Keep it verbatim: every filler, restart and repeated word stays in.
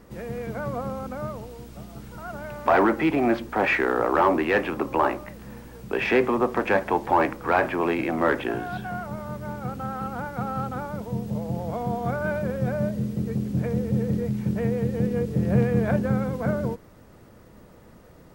By repeating this pressure around the edge of the blank, the shape of the projectile point gradually emerges.